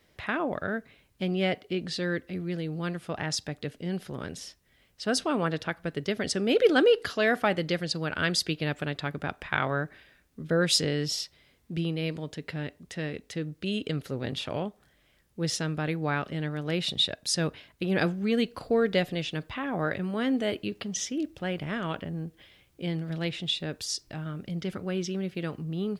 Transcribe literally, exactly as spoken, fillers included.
power and yet exert a really wonderful aspect of influence. So that's why I want to talk about the difference. So maybe let me clarify the difference of what I'm speaking of when I talk about power versus being able to to to be influential with somebody while in a relationship. So, you know, a really core definition of power, and one that you can see played out in, in relationships um, in different ways, even if you don't mean